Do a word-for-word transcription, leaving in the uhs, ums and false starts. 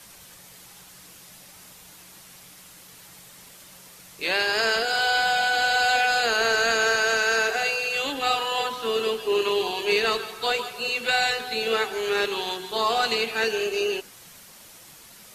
يا أيها الرسل كلوا من الطيبات واعملوا صالحا